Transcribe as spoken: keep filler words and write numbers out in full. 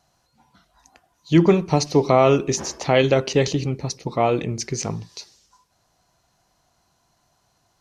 Jugendpastoral ist Teil der kirchlichen Pastoral insgesamt.